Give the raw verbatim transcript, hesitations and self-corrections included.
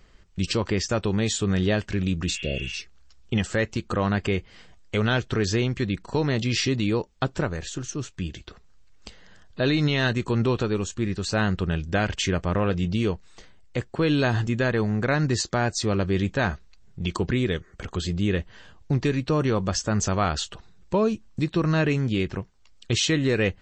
di ciò che è stato omesso negli altri libri storici. In effetti, Cronache è un altro esempio di come agisce Dio attraverso il suo Spirito. La linea di condotta dello Spirito Santo nel darci la parola di Dio è quella di dare un grande spazio alla verità, di coprire, per così dire, un territorio abbastanza vasto, poi di tornare indietro e scegliere